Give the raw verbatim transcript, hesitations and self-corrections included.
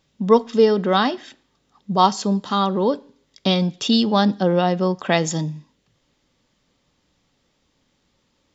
Brookvale Drive, Bah Soon Pah Road and T one Arrival Crescent.